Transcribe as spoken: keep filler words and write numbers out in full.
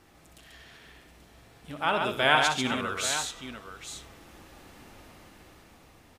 You know, out of the vast universe,